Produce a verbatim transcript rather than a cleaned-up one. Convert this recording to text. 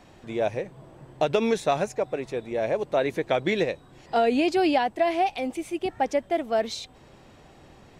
दिया है, अदम्य साहस का परिचय दिया है, वो तारीफ काबिल है। ये जो यात्रा है एनसीसी के पचहत्तर वर्ष